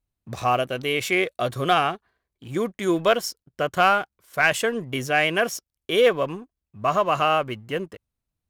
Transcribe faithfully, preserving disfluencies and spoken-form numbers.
भारतदेशे अधुना यूट्यूबर्स् तथा फ्याशन् डिजैनर्स् एवं बहवः विद्यन्ते